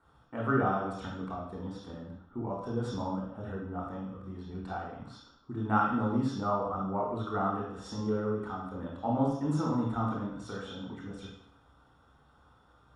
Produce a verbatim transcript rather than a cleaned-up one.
Every eye was turned upon Phineas Finn, who up to this moment had heard nothing of these new tidings, who did not in the least know on what was grounded the singularly confident, almost insolently confident assertion which Mister